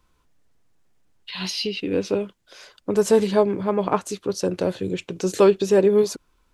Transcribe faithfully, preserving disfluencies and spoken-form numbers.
Ja, ist viel, viel besser. Und tatsächlich haben, haben auch achtzig Prozent dafür gestimmt. Das ist, glaube ich, bisher die höchste.